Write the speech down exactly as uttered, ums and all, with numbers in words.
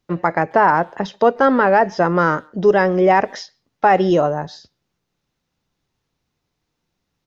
Empaquetat, es pot emmagatzemar durant llargs períodes.